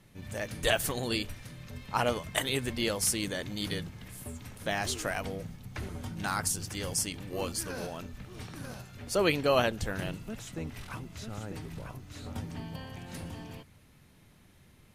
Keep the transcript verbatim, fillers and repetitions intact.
That definitely, out of any of the D L C that needed fast travel, Nox's D L C was the one. So we can go ahead and turn in. Let's think outside the box.